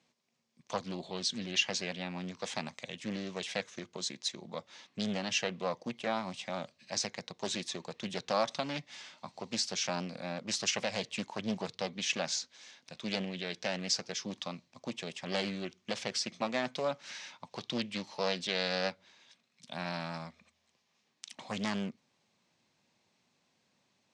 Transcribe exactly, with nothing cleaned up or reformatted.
padlóhoz, üléshez érjen mondjuk a feneke egy ülő vagy fekvő pozícióba. Minden esetben a kutya, hogyha ezeket a pozíciókat tudja tartani, akkor biztosan, biztosra vehetjük, hogy nyugodtabb is lesz. Tehát ugyanúgy, hogy természetes úton a kutya, hogyha leül, lefekszik magától, akkor tudjuk, hogy, hogy nem